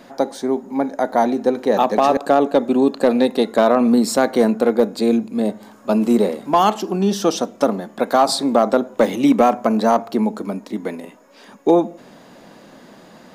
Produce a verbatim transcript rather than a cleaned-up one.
तक शिरोमणि अकाली दल के अध्यक्ष आपातकाल का विरोध करने के कारण मीसा के अंतर्गत जेल में बंदी रहे। मार्च उन्नीस सौ सत्तर में प्रकाश सिंह बादल पहली बार पंजाब के मुख्यमंत्री बने। वो